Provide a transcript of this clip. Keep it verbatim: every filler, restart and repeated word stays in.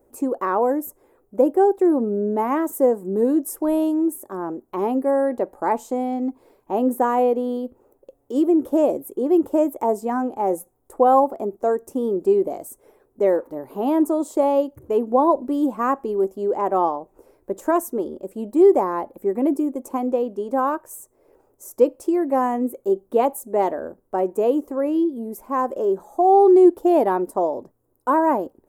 two hours, they go through massive mood swings, um, anger, depression, anxiety. Even kids, even kids as young as twelve and thirteen do this. Their, their hands will shake. They won't be happy with you at all. But trust me, if you do that, if you're going to do the ten-day detox, stick to your guns. It gets better. By day three, you have a whole new kid, I'm told. All right,